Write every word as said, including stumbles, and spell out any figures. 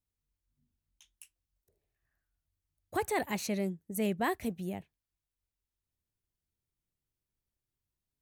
Kwatar ashirin zai baka biyar.